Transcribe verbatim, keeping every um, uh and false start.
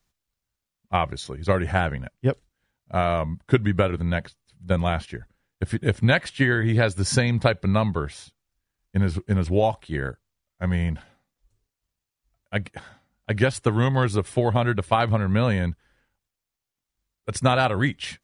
Obviously, he's already having it. Yep. Um, could be better than next than last year. If if next year he has the same type of numbers in his in his walk year, I mean, I, I guess the rumors of four hundred to five hundred million, that's not out of reach.